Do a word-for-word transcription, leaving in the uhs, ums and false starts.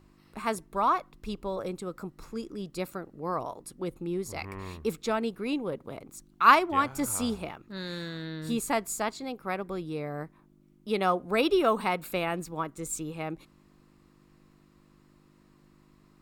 has brought people into a completely different world with music. Mm. If Johnny Greenwood wins, I want yeah. to see him. Mm. He's had such an incredible year. You know, Radiohead fans want to see him.